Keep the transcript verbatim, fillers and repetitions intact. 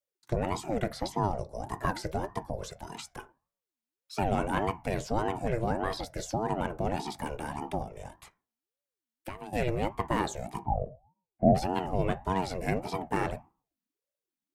kahdeskymmenesyhdeksäs joulukuuta kaksituhattakuusitoista. Silloin annettiin Suomen ylivoimaisesti suurimman poliisiskandaalin tuomiot. Kävi ilmi, että pääsyytä Helsingin huumepoliisin entisen päällikön